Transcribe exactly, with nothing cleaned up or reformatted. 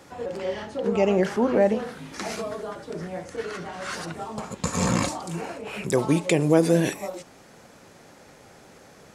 I'm getting your food ready. The weekend weather